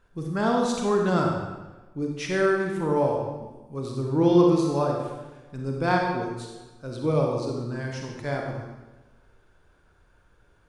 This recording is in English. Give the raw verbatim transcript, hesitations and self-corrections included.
With malice toward none, with charity for all, was the rule of his life in the backwoods as well as in the national capital.